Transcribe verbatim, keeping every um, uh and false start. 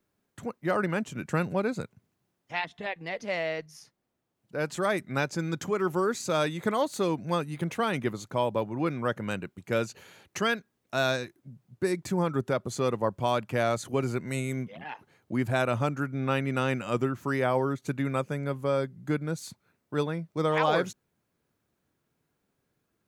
You already mentioned it, Trent. What is it? Hashtag netheads. That's right, and that's in the Twitterverse. Uh, you can also, well, you can try and give us a call, but we wouldn't recommend it because Trent, uh, big two hundredth episode of our podcast. What does it mean? Yeah. We've had one hundred ninety-nine other free hours to do nothing of uh, goodness, really, with our hours. lives.